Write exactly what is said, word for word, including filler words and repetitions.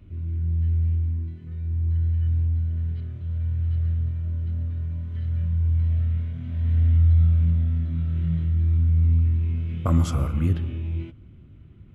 ¿Vamos a dormir?